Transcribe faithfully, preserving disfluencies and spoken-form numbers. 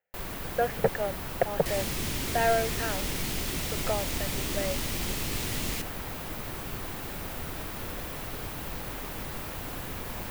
Dusk come, passing Pharaoh's house, but God sent his way.